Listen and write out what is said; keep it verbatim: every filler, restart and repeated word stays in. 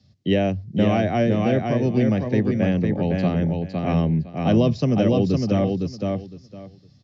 Yeah, no, yeah, I, I, no, they're I, probably, I, my, they're my favorite band of all time. All time. Um, um, I love some of their oldest stuff. Oldest stuff.